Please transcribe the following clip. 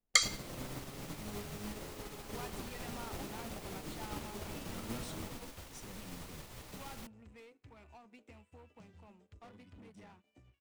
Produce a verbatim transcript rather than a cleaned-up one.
w w w point orbit info point com. Orbit Media.